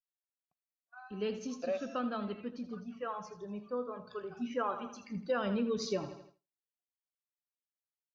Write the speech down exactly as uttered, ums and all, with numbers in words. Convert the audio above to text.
Il existe cependant de petites différences de méthode entre les différents viticulteurs et négociants.